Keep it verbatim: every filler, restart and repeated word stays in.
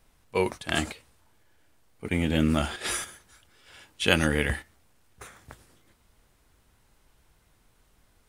boat tank, putting it in the generator.